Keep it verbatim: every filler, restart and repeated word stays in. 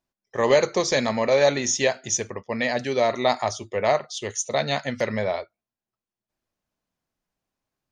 Roberto se enamora de Alicia y se propone ayudarla a superar su extraña enfermedad.